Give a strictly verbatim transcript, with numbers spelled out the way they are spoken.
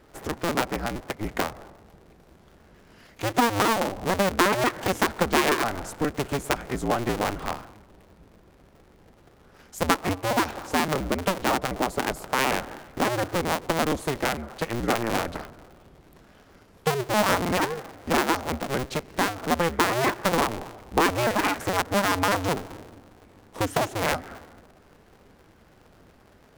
struktur latihan teknikal. Kita mau lebih banyak kisah kejayaan seperti kisah Izwan di Wanha. Sebab itulah saya membentuk jawatan kuasa Aspire yang dipengerusikan Cik Indrani Raja. Tumpuannya ialah untuk mencipta lebih banyak peluang bagi rakyat Singapura maju, khususnya